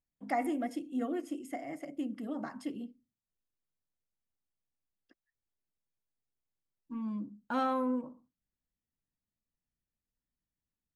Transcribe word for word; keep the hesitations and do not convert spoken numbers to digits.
Cái gì mà chị yếu thì chị sẽ sẽ tìm kiếm ở bạn chị. Ừ. Ờ,